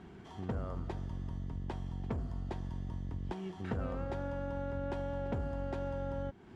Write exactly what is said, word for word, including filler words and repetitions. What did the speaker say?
numb, numb.